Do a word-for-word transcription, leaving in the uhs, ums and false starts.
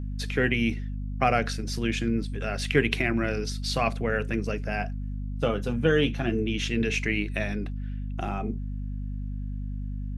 security products and solutions, uh, security cameras, software, things like that. So it's a very kind of niche industry, and um,